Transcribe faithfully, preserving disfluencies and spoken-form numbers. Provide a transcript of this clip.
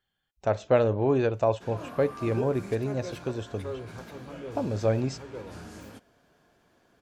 Estar à espera da boa e tratá-los com respeito e amor e carinho, essas coisas todas. Ah, mas ao início...